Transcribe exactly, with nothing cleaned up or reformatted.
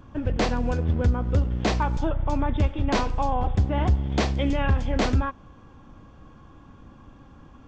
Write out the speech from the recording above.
But then I wanted to wear my boots. I put on my jacket, now I'm all set. And now I hear my mouth.